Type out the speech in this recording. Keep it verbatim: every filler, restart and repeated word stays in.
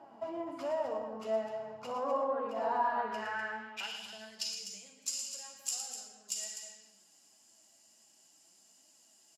De mulher, oh, ia, ia. Passa de dentro pra fora, mulher.